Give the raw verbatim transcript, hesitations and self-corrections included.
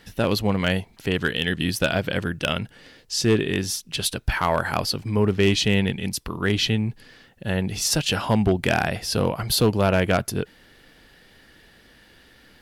That was one of my favorite interviews that I've ever done. Sid is just a powerhouse of motivation and inspiration, and he's such a humble guy. So I'm so glad I got to